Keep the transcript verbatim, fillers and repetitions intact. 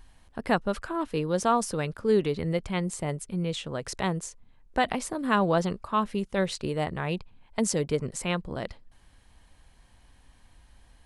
A cup of coffee was also included in the ten cents initial expense, but I somehow wasn't coffee thirsty that night and so didn't sample it.